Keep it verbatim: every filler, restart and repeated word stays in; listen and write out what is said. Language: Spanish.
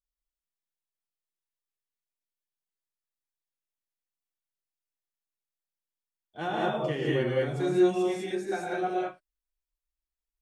Ah, ok, bueno, entonces no, sí es tanta la